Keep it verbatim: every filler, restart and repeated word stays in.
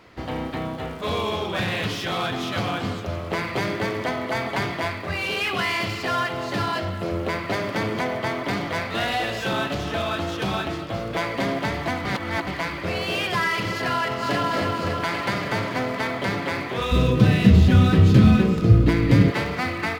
Who wears short shorts? We wear short shorts. There's on short shorts. We like short shorts. Who wears short shorts?